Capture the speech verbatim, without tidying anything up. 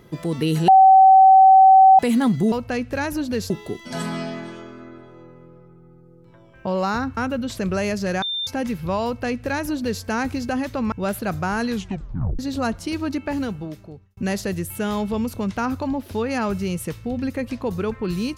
O poder Pernambuco. Volta e traz os destaques. Olá, a da do Assembleia Geral está de volta e traz os destaques da retomada dos trabalhos do Legislativo de Pernambuco. Nesta edição, vamos contar como foi a audiência pública que cobrou políticas